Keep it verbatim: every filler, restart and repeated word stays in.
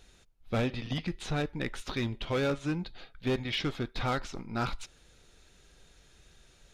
Weil die Liegezeiten extrem teuer sind, werden die Schiffe tags und nachts